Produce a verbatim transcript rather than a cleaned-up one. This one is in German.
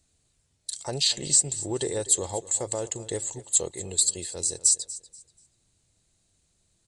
Anschließend wurde er zur Hauptverwaltung der Flugzeugindustrie versetzt.